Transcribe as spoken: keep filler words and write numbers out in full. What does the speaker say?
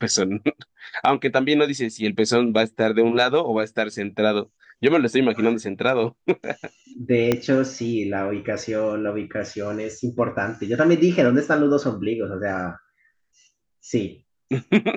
pezón. Aunque también no dice si el pezón va a estar de un lado o va a estar centrado. Yo me lo estoy imaginando centrado. De hecho, sí, la ubicación, la ubicación es importante. Yo también dije, ¿dónde están los dos ombligos? O sea, sí.